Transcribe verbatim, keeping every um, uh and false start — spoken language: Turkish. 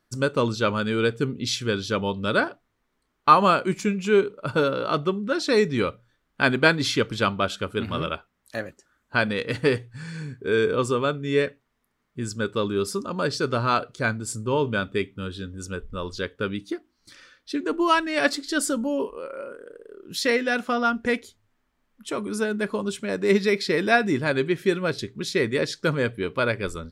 hizmet alacağım, hani üretim işi vereceğim onlara. Ama üçüncü adımda şey diyor. Hani ben iş yapacağım başka firmalara. Hı hı. Evet. Hani o zaman niye hizmet alıyorsun? Ama işte daha kendisinde olmayan teknolojinin hizmetini alacak tabii ki. Şimdi bu hani açıkçası bu şeyler falan pek çok üzerinde konuşmaya değecek şeyler değil. Hani bir firma çıkmış şey diye açıklama yapıyor. Para kazanacak.